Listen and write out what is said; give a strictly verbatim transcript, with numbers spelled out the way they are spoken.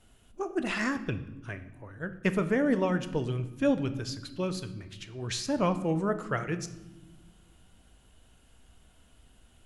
What would happen, I inquired, if a very large balloon filled with this explosive mixture were set off over a crowded...